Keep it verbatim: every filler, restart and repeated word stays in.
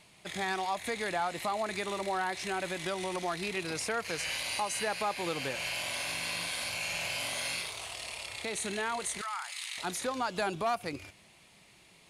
the panel, I'll figure it out. If I want to get a little more action out of it, build a little more heat into the surface, I'll step up a little bit. Okay, so now it's dry. I'm still not done buffing.